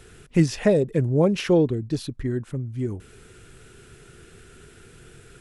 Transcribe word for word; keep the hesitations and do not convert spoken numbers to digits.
His head and one shoulder disappeared from view.